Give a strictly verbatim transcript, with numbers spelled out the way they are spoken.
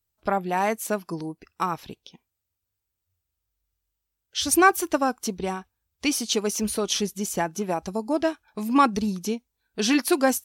отправляется вглубь Африки. шестнадцатого октября тысяча восемьсот шестьдесят девятого года в Мадриде жильцу гостиницы